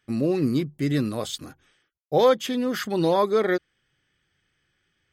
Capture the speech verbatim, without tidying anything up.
ему непереносно. Очень уж много